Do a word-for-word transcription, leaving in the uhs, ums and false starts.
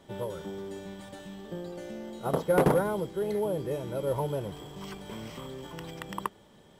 Board. I'm Scott Brown with Green Wind and Other Home Energy.